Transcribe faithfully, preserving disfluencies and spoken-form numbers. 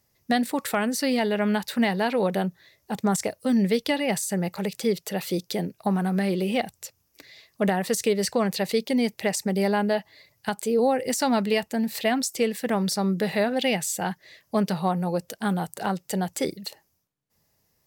Men fortfarande så gäller de nationella råden att man ska undvika resor med kollektivtrafiken om man har möjlighet. Och därför skriver Skånetrafiken i ett pressmeddelande att i år är sommarbiljetten främst till för de som behöver resa och inte har något annat alternativ.